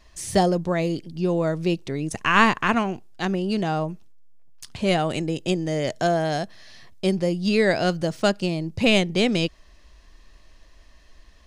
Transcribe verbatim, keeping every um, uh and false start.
celebrate your victories. I, I don't, I mean, you know, hell, in the, in the, uh, in the year of the fucking pandemic,